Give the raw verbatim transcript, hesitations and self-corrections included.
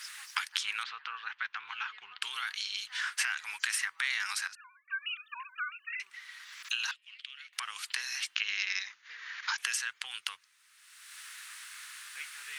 aquí nosotros respetamos las culturas y, o sea, como que se apegan, o sea, las culturas para ustedes que hasta ese punto